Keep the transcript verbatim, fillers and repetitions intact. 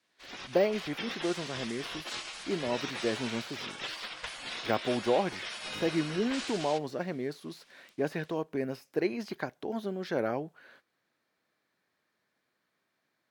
dez de trinta e dois nos arremessos e nove de dez nos lances livres. Já Paul George segue muito mal nos arremessos e acertou apenas três de quatorze no geral,